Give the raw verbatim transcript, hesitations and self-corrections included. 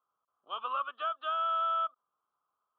Wubba lubba dub dub!